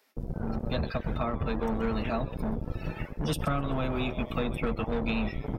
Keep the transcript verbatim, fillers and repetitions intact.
Getting a couple power play goals really helped. I'm just proud of the way we, we played throughout the whole game.